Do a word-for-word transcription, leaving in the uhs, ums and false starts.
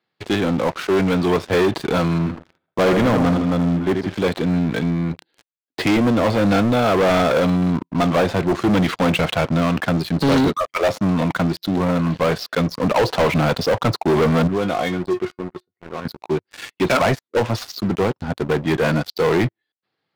Richtig und auch schön, wenn sowas hält, ähm, weil genau, man, man lebt sich vielleicht in, in Themen auseinander, aber ähm, man weiß halt, wofür man die Freundschaft hat, ne, und kann sich im Zweifel mhm. verlassen und kann sich zuhören und weiß ganz und austauschen halt. Das ist auch ganz cool, wenn man nur in der eigenen Suppe schwimmt, ist das auch nicht so cool. Jetzt ja. weiß ich auch, was das zu bedeuten hatte bei dir, deiner Story.